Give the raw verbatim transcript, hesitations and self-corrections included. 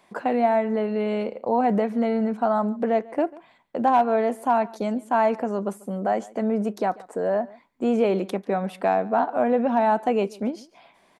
kariyerleri, o hedeflerini falan bırakıp daha böyle sakin, sahil kasabasında işte müzik yaptığı, D J'lik yapıyormuş galiba. Öyle bir hayata geçmiş.